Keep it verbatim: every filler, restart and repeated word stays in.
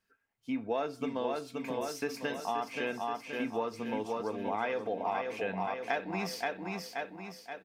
He was the he most was the consistent most option. option. He was the most reliable option. At least, at least, at least, at